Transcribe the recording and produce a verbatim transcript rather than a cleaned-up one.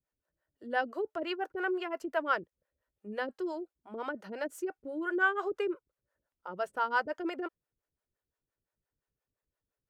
लघुपरिवर्तनं याचितवान्, न तु मम धनस्य पूर्णाहुतिम्। अवसादकमिदम्।